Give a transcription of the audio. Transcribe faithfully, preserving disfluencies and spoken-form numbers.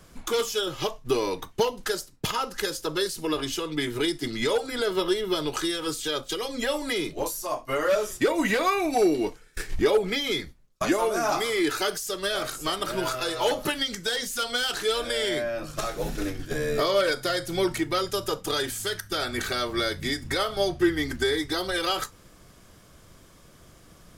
כושר הוטדוג, פודקאסט, פודקאסט הבייסבול הראשון בעברית עם יוני לב-ארי ואנוכי ארז שעד. שלום יוני! What's up, ארז? יו יו! יוני! יוני, חג שמח. מה אנחנו חי? אופנינג דיי שמח, יוני! כן, חג אופנינג דיי. אוי, אתה אתמול קיבלת את הטרייפקטה, אני חייב להגיד. גם אופנינג דיי, גם ערך...